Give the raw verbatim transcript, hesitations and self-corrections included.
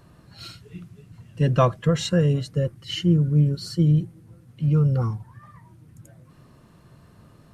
The doctor says that she will see you now.